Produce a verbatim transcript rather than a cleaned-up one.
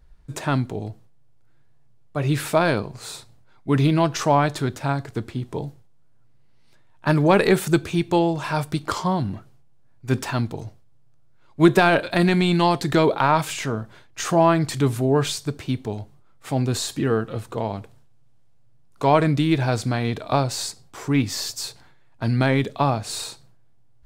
the temple, but he fails. Would he not try to attack the people? And what if the people have become the temple? Would that enemy not go after trying to divorce the people from the Spirit of God? God indeed has made us priests and made us